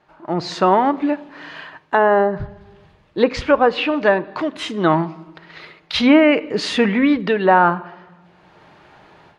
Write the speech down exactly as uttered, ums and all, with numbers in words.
ensemble l'exploration d'un continent qui est celui de la